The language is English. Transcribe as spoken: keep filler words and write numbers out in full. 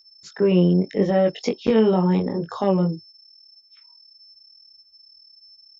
screen is a particular line and column.